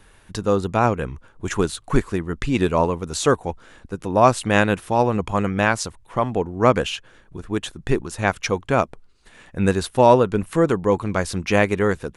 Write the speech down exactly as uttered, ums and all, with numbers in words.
to those about him, which was quickly repeated all over the circle, that the lost man had fallen upon a mass of crumbled rubbish with which the pit was half choked up, and that his fall had been further broken by some jagged earth at